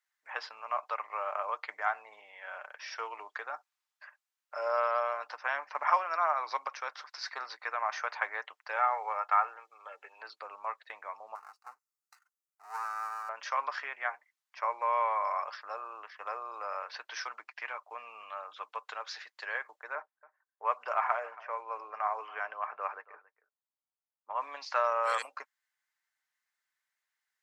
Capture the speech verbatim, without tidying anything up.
بحيث ان انا اقدر اواكب يعني آه، الشغل وكده. آه، انت فاهم، فبحاول ان انا اظبط شويه سوفت سكيلز كده مع شويه حاجات وبتاع، واتعلم بالنسبه للماركتينج عموما اصلا. وان شاء الله خير يعني، ان شاء الله خلال خلال آه، ست شهور بالكتير هكون آه، ظبطت نفسي في التراك وكده، وابدا احقق ان شاء الله اللي انا عاوزه يعني، واحده واحده كده. المهم انت ممكن